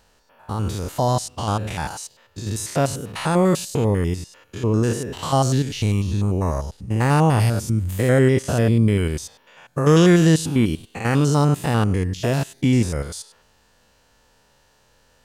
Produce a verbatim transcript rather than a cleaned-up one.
On the Foss Podcast, discuss the power stories to elicit positive change in the world. Now I have some very exciting news. Earlier this week, Amazon founder Jeff Bezos